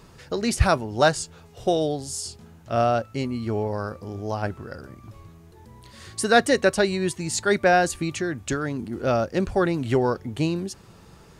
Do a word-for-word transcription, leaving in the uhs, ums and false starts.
at least have less holes uh, in your library. So that's it. That's how you use the Scrape As feature during uh, importing your games.